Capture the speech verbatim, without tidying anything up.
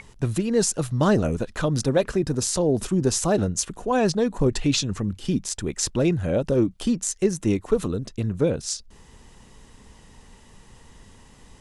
The Venus of Milo that comes directly to the soul through the silence requires no quotation from Keats to explain her, though Keats is the equivalent in verse.